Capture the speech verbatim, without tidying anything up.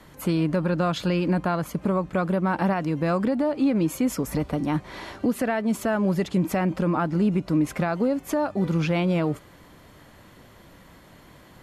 Dobrodošli na talase prvog programa Radio Beograda i emisije Susretanja. U saradnji sa muzičkim centrom Ad Libitum iz Kragujevca, udruženje u